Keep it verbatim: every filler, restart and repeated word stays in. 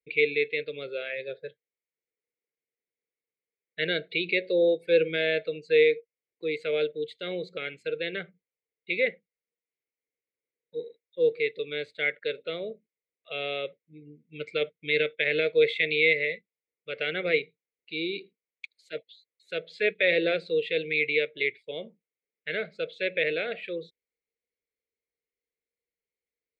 खेल लेते हैं तो मज़ा आएगा फिर, है ना। ठीक है, तो फिर मैं तुमसे कोई सवाल पूछता हूँ, उसका आंसर देना, ठीक है। ओके, तो मैं स्टार्ट करता हूँ। मतलब मेरा पहला क्वेश्चन ये है, बताना भाई कि सब सबसे पहला सोशल मीडिया प्लेटफॉर्म, है ना, सबसे पहला शो